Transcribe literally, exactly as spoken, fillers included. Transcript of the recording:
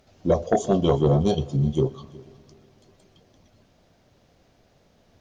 La profondeur de la mer était médiocre.